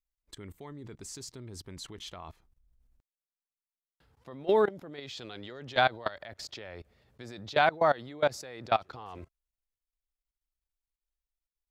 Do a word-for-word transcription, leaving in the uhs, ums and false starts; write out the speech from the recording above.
to inform you that the system has been switched off. For more information on your Jaguar X J, visit jaguar U S A dot com.